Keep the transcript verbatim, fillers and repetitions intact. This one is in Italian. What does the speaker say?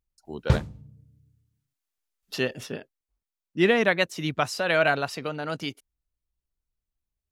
discutere. Sì, sì. Direi ragazzi di passare ora alla seconda notizia.